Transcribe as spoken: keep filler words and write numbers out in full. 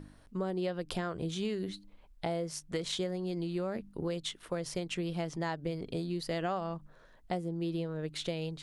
money of account is used as the shilling in New York, which for a century has not been in use at all as a medium of exchange.